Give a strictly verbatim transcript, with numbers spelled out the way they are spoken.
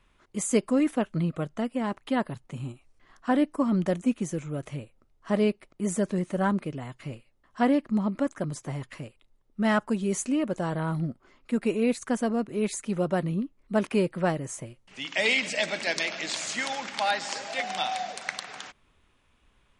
इससे कोई फर्क नहीं पड़ता कि आप क्या करते हैं। हर एक को हमदर्दी की जरूरत है, हर एक इज्जत और एहतराम के लायक है, हर एक मोहब्बत का मुस्तहिक है। मैं आपको ये इसलिए बता रहा हूँ क्योंकि एड्स का सबब एड्स की वबा नहीं बल्कि एक वायरस है। The AIDS epidemic is fueled by stigma.